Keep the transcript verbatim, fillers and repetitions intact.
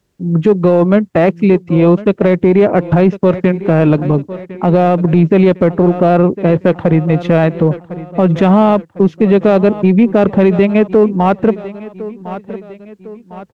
जो government tax लेती है उसका क्राइटेरिया अट्ठाईस परसेंट का है लगभग, अगर आप डीजल या पेट्रोल कार ऐसा खरीदने चाहें तो। और जहां आप उसकी जगह अगर ईवी कार खरीदेंगे तो मात्र